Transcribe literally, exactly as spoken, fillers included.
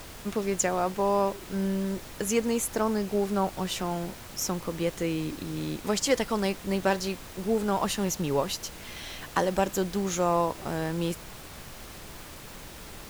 bym powiedziała, bo mm, z jednej strony główną osią są kobiety i, i właściwie taką naj, najbardziej główną osią jest miłość, ale bardzo dużo e, miejsc